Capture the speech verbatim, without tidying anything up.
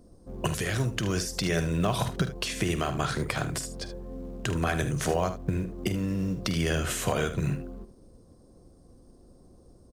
Und während du es dir noch bequemer machen kannst, du meinen Worten in dir folgen.